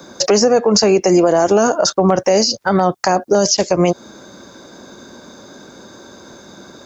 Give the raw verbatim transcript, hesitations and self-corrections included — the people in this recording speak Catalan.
Després d'haver aconseguit alliberar-la, es converteix en el cap de l'aixecament.